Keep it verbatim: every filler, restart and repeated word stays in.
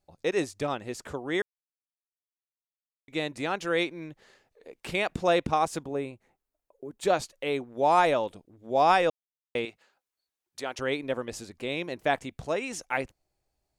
It is done. His career, again, DeAndre Ayton can't play possibly. Just a wild, wild day. DeAndre Ayton never misses a game. In fact, he plays, I